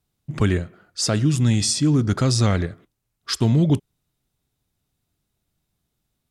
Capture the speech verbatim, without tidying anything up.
Мариуполе союзные силы доказали, что могут